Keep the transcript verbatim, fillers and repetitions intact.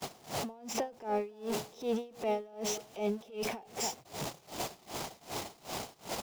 Monster Curry, Kiddy Palace and K Cuts